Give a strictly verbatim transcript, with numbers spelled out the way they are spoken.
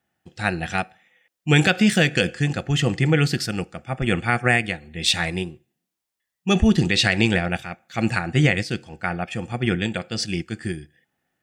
ทุกท่านนะครับเหมือนกับที่เคยเกิดขึ้นกับผู้ชมที่ไม่รู้สึกสนุกกับภาพยนตร์ภาคแรกอย่าง The Shining เมื่อพูดถึง The Shining แล้วนะครับคำถามที่ใหญ่ที่สุดของการรับชมภาพยนตร์เรื่อง ด็อกเตอร์ Sleep ก็คือ